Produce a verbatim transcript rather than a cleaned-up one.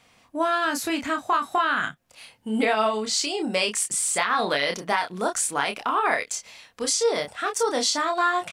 哇，所以她画画。No, she makes salad that looks like art. 不是，她做的沙拉看